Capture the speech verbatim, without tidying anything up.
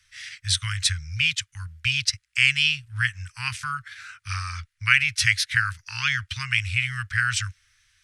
is going to meet or beat any written offer. Uh, Mighty takes care of all your plumbing, heating repairs, or